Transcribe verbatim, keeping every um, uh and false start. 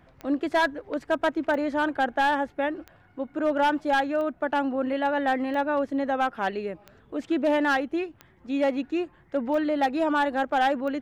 उनके साथ उसका पति परेशान करता है हस्बैंड। वो प्रोग्राम से आई है, उठ पटांग बोलने लगा, लड़ने लगा, उसने दवा खा ली है। उसकी बहन आई थी जीजा जी की, तो बोलने लगी, हमारे घर पर आई, बोली